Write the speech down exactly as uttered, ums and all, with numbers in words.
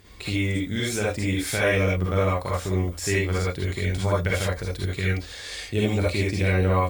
ki üzleti fejletbe bele akar fogni cégvezetőként, vagy befektetőként. Ugye mind a két irányra